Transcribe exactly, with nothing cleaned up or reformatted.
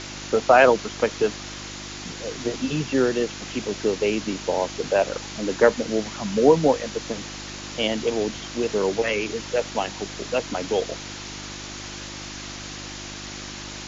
societal perspective, the easier it is for people to evade these laws, the better. And the government will become more and more impotent, and it will just wither away. That's my hope. That's my goal.